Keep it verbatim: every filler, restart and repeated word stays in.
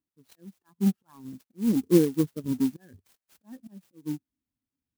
for show-stopping flowers and irresistible desserts, start by serving